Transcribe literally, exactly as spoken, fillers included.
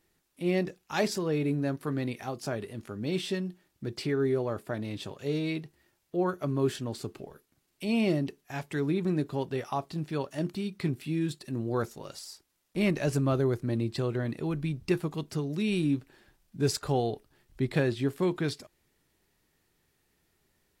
and isolating them from any outside information, material or financial aid, or emotional support. And after leaving the cult, they often feel empty, confused, and worthless. And as a mother with many children, it would be difficult to leave this cult because you're focused